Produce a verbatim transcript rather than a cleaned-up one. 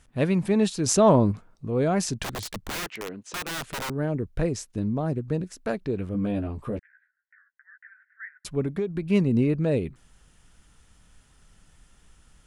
Having finished his song, Loaysa took his departure and set off at a rounder pace than might have been expected of a man on crutches. What a good beginning he had made.